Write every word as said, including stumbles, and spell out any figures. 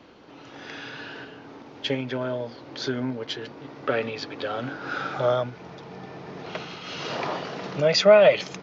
change oil soon, which it probably needs to be done. Um, nice ride.